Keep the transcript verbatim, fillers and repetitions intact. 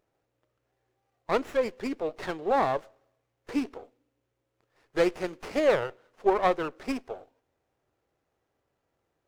Unsaved people can love people. They can care for other people.